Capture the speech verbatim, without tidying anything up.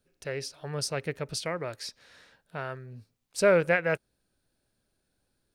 tastes almost like a cup of Starbucks. Um, so that that